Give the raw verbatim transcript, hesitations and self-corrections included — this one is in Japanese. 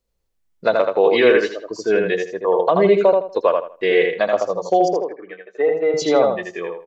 なんかこう、いろいろ比較するんですけど、アメリカとかって、なんかその放送局によって全然違うんですよ。